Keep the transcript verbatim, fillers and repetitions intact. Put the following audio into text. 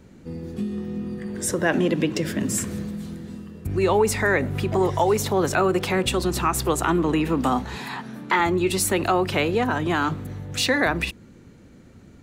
So that made a big difference. We always heard, people have always told us, oh, the Cara Children's Hospital is unbelievable. And you just think, oh, okay, yeah, yeah, sure, I'm sure.